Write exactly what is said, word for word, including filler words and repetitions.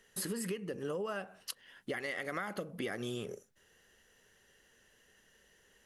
مستفز جدا اللي هو، يعني يا جماعه طب يعني